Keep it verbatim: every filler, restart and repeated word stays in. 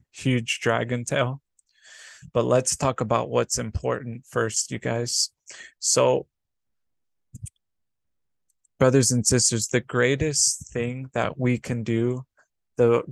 huge dragon tail. But let's talk about what's important first, you guys. So, brothers and sisters, the greatest thing that we can do, the